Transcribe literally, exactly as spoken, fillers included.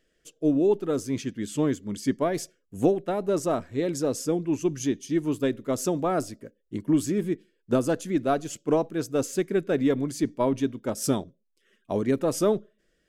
ou outras instituições municipais voltadas à realização dos objetivos da educação básica, inclusive das atividades próprias da Secretaria Municipal de Educação. A orientação